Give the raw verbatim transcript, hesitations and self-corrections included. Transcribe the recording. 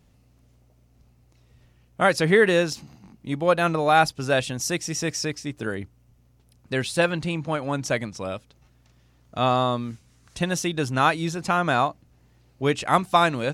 All right, so here it is. You boil it down to the last possession, sixty-six sixty-three. There's seventeen point one seconds left. Um, Tennessee does not use a timeout, which I'm fine with.